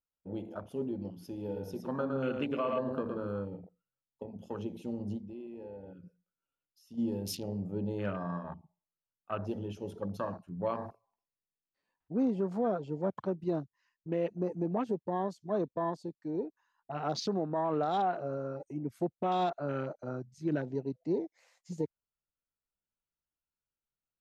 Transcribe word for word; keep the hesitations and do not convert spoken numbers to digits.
Oui, absolument. C'est euh, c'est quand même euh, dégradant comme, euh, comme projection d'idées euh, si, euh, si on venait à, à dire les choses comme ça, tu vois. Oui, je vois, je vois très bien. Mais, mais, mais moi, je pense, moi, je pense que à, à ce moment-là, euh, il ne faut pas euh, euh, dire la vérité. Si c'est